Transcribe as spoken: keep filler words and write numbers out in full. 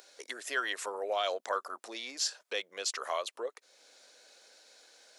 Your theory for a while, Parker, please, begged Mister Hosbrook.